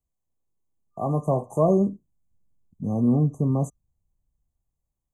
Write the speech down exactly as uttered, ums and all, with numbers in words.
انا توقعي يعني ممكن مثلا